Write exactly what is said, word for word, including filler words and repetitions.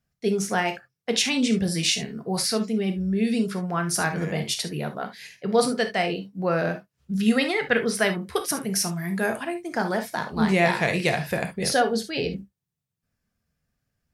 things like a change in position or something maybe moving from one side of the bench to the other. It wasn't that they were viewing it, but it was they would put something somewhere and go, I don't think I left that like yeah, that. Yeah, okay, yeah, fair. Yeah. So it was weird.